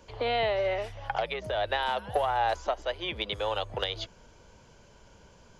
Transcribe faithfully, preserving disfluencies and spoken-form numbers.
Yeah, yeah. Okay, sawa. Na kwa sasa hivi nimeona kuna